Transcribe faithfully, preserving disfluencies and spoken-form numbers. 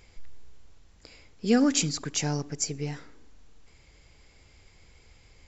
я очень скучала по тебе